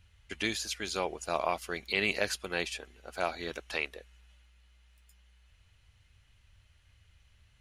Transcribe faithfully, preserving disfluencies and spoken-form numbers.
introduced this result without offering any explanation of how he had obtained it.